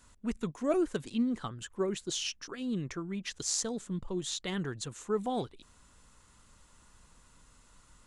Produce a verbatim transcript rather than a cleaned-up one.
With the growth of incomes grows the strain to reach the self-imposed standards of frivolity.